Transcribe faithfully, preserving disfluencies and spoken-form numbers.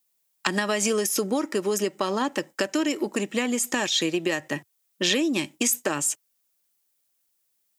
Она возилась с уборкой возле палаток, которые укрепляли старшие ребята — Женя и Стас.